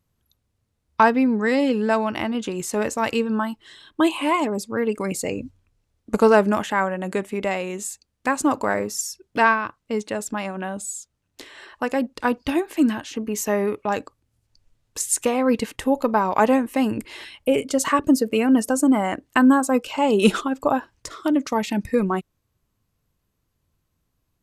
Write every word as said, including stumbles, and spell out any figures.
I've been really low on energy, so it's like even my my hair is really greasy because I've not showered in a good few days. That's not gross. That is just my illness. Like, I, I don't think that should be so, like, scary to talk about. I don't think. It just happens with the illness, doesn't it? And that's okay. I've got a ton of dry shampoo in my